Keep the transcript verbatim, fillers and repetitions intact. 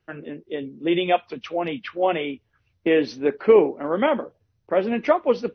in, in leading up to twenty twenty is the coup. And remember, President Trump was the